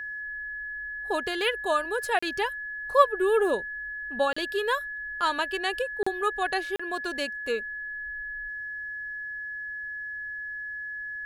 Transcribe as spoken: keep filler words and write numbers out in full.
হোটেলের কর্মচারীটা খুব রূঢ়, বলে কিনা আমাকে নাকি কুমড়োপটাশের মতো দেখতে!